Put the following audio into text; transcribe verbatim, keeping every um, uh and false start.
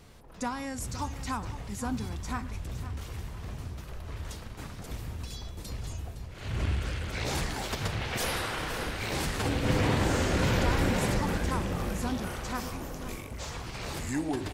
Dire's top tower is under attack. Dire's top tower is under attack. You were